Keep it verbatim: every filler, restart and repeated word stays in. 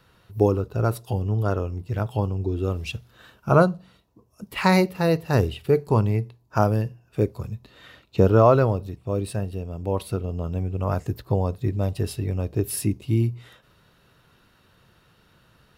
بالاتر از قانون قرار میگیرن قانونگذار میشن. الان ته ته تهش فکر کنید، همه فکر کنید که رئال مادرید، پاریس سن ژرمن، بارسلونا، نمیدونم اتلتیکو مادرید، منچستر یونایتد، سیتی